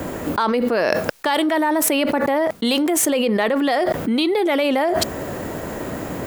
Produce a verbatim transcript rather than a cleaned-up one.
அமைப்பு. கருங்கலால செய்யப்பட்ட லிங்க சிலையின் நடுவுல நின்ன நிலையில